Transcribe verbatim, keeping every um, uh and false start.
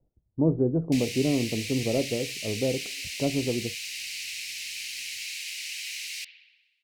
Molts d'ells es convertiren en pensions barates, albergs, cases d'habitació...